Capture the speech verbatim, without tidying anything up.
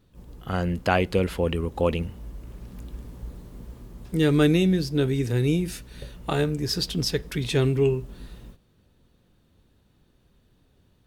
and title for the recording. Yeah, my name is Naveed Hanif. I am the Assistant Secretary General